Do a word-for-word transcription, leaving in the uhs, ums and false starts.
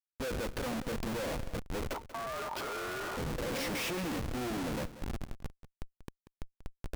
в этот рампотвор. Ощущение полного